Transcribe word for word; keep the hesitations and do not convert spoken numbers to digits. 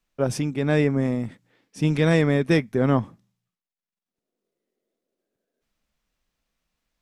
Ahora, sin que nadie me, sin que nadie me detecte, ¿o no?